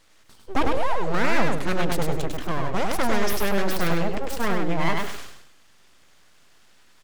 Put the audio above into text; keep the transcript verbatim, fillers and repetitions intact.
But you're wild coming to the Chipotle. When's the last time I saw you before yet?